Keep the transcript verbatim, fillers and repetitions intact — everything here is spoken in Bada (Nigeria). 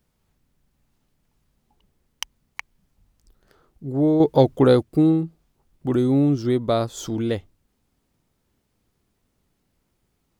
Gwo okulekun kpurehun zweba sulɛ.